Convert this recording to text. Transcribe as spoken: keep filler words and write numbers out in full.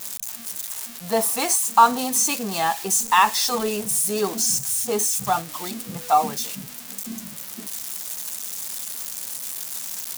The fifth on the insignia is actually Zeus, fifth from Greek mythology.